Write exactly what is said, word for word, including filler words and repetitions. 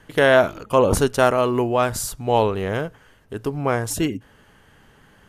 Kayak kalau secara luas mallnya itu masih